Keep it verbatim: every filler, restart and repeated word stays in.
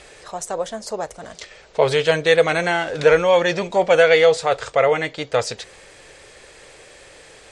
خواسته باشن صحبت کنن. فوزیه جان ډیره مننه. درنو اوریدونکو په دغه یو ساعت خبرونه کې تاسو